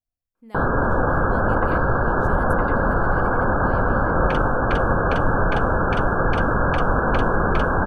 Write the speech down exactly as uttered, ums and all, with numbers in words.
நான் புது கார் வாங்கியிருக்கேன். இன்சூரன்ஸ் போட்டிருக்கிறதுனால எனக்கு பயம் இல்லை.